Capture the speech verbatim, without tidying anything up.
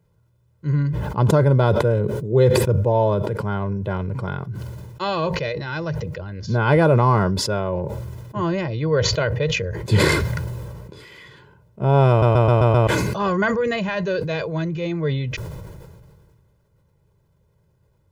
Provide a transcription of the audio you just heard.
Mm-hmm. I'm talking about the whip the ball at the clown down the clown. Oh, okay. No, I like the guns. No, I got an arm, so. Oh yeah, you were a star pitcher. Oh. Oh, remember when they had the, that one game where you